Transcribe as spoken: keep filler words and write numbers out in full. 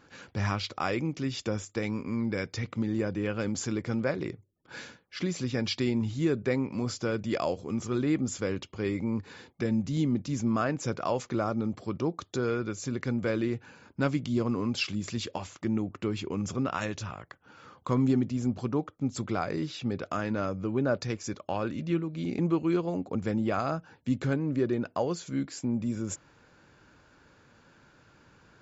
beherrscht eigentlich das Denken der Tech-Milliardäre im Silicon Valley. Schließlich entstehen hier Denkmuster, die auch unsere Lebenswelt prägen, denn die mit diesem Mindset aufgeladenen Produkte des Silicon Valley navigieren uns schließlich oft genug durch unseren Alltag. Kommen wir mit diesen Produkten zugleich mit einer The Winner Takes It All Ideologie in Berührung? Und wenn ja, wie können wir den Auswüchsen dieses